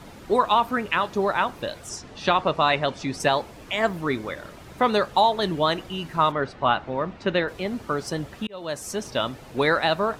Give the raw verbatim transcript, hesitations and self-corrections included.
or offering outdoor outfits. Shopify helps you sell everywhere, from their all-in-one e-commerce platform to their in-person P O S system, wherever